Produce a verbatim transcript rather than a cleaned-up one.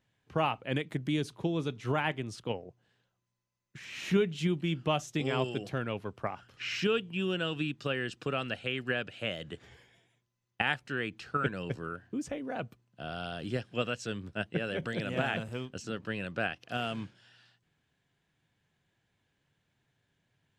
prop, and it could be as cool as a dragon skull. Should you be busting Ooh. out the turnover prop? Should U N L V players put on the Hey Reb head after a turnover? Who's Hey Reb? Uh, yeah, well, that's them. Uh, yeah, they're bringing it yeah, back. Who? That's they're bringing it back. Um,